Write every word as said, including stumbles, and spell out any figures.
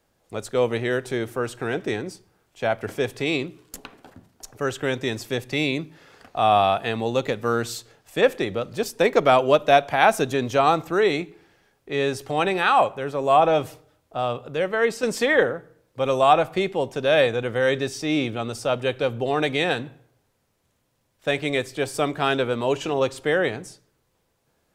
Let's go over here to First Corinthians chapter fifteen. First Corinthians fifteen, uh, and we'll look at verse fifty. But just think about what that passage in John three is pointing out. There's a lot of, uh, they're very sincere, but a lot of people today that are very deceived on the subject of born again, thinking it's just some kind of emotional experience.